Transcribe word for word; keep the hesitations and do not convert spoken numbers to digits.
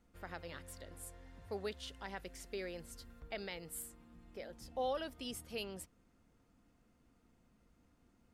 for having accidents, for which I have experienced immense guilt. All of these things